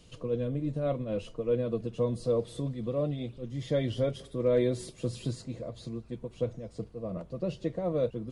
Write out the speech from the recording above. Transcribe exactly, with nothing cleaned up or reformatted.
Szkolenia militarne, szkolenia dotyczące obsługi broni to dzisiaj rzecz, która jest przez wszystkich absolutnie powszechnie akceptowana. To też ciekawe, że gdy